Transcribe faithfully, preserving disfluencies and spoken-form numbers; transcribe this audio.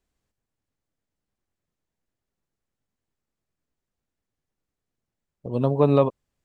तो मतलब मतलब